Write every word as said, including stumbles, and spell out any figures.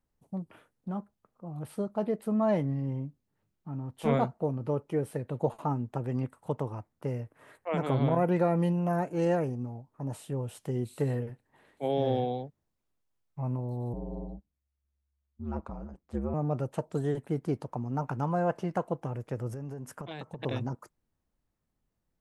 ほんなんか、数ヶ月前に、あの、中はい。学校の同級生とご飯食べに行くことがあって、はいなんかはいはい。周りがみんな エーアイ の話をしていて、えーおー。あのーなんか自分はまだチャット ジーピーティー とかもなんか名前は聞いたことあるけど全然使っはいたことはい。がなく